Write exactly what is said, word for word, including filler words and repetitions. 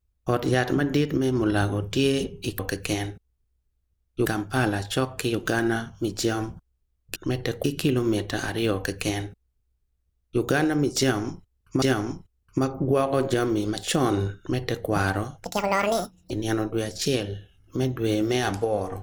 Ot yat madit me mulago tye i keken Kampala cok ki Uganda Museum mete ki kilomita aryo keken. Uganda Museum Museum ma gwoko jami macon me tekwaro i nino dwe acel me dwe me aboro.